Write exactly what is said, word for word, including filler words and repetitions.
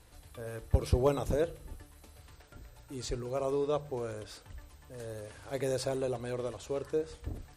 eh, por su buen hacer, y sin lugar a dudas pues eh, hay que desearle la mayor de las suertes